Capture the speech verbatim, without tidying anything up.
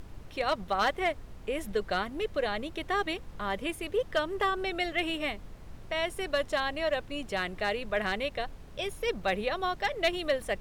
क्या बात है! इस दुकान में पुरानी किताबें आधे से भी कम दाम में मिल रही हैं। पैसे बचाने और अपनी जानकारी बढ़ाने का इससे बढ़िया मौका नहीं मिल सकता।